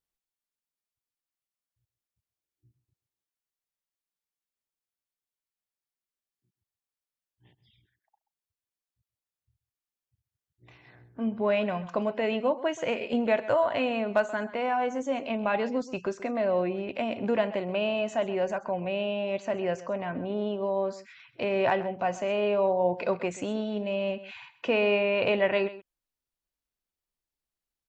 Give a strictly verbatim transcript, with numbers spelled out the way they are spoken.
Bueno, como te digo, pues eh, invierto eh, bastante a veces en, en varios gusticos que me doy eh, durante el mes, salidas a comer, salidas con amigos, eh, algún paseo o que, o que cine, que el arreglo